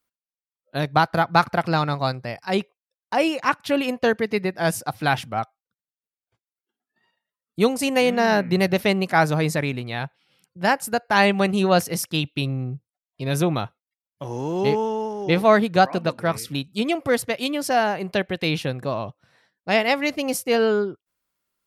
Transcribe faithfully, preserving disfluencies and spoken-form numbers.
like backtrack backtrack lang ng konti. I I actually interpreted it as a flashback. Yung scene na yun na dinedefend ni Kazuha yung sarili niya, that's the time when he was escaping Inazuma. Oh. Before he got probably. to the Crux Fleet. Yun yung perspe- yun yung sa interpretation ko. Oh. Ngayon, everything is still